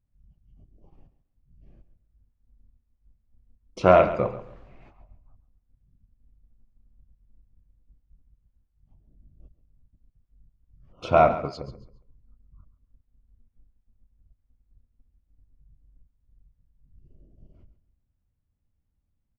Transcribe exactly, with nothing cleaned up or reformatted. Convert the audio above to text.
Certo. Certo, certo.